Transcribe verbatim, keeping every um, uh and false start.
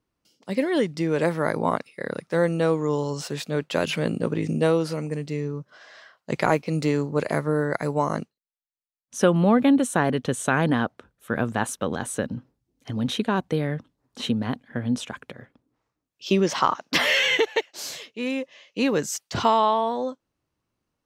I can really do whatever I want here. Like, there are no rules, there's no judgment, nobody knows what I'm gonna do. Like, I can do whatever I want. So Morgan decided to sign up for a Vespa lesson. And when she got there, she met her instructor. He was hot. he he was tall.